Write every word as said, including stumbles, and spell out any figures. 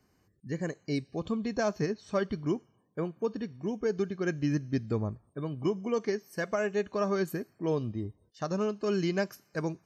যেখানে এই প্রথমটিতে আছে ছয়টি গ্রুপ এবং প্রতিটি গ্রুপে দুটি করে ডিজিট বিদ্যমান এবং গ্রুপগুলোকে সেপারেটেড করা হয়েছে ক্লোন দিয়ে। সাধারণত লিনাক্স এবং